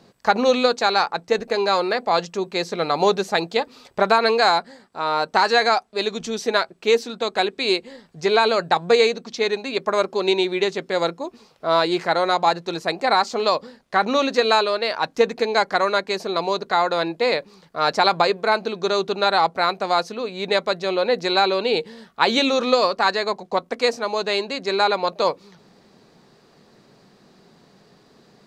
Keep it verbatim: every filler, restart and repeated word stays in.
కర్నూలులో చాలా అత్యధికంగా ఉన్నాయి పాజిటివ్ కేసుల నమోదు సంఖ్య. ప్రధానంగా తాజాగా వెలుగు చూసిన కేసులతో కలిపి జిల్లాలో డెబ్బై ఐదుకు చేరింది ఇప్పటివరకు. నేను ఈ వీడియో చెప్పే వరకు ఈ కరోనా బాధితుల సంఖ్య రాష్ట్రంలో కర్నూలు జిల్లాలోనే అత్యధికంగా కరోనా కేసులు నమోదు కావడం అంటే చాలా భయభ్రాంతులకు గురవుతున్నారు ఆ ప్రాంత వాసులు. ఈ నేపథ్యంలోనే జిల్లాలోని అయ్యలూరులో తాజాగా ఒక కొత్త కేసు నమోదైంది. జిల్లాలో మొత్తం